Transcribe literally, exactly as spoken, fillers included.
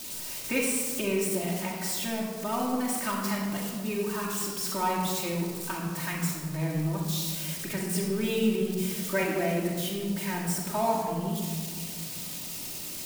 This is the extra bonus content that you have subscribed to, and thanks very much, because it's a really great way that you can support me